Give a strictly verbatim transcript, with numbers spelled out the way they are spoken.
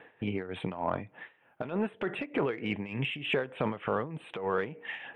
years now. And on this particular evening, she shared some of her own story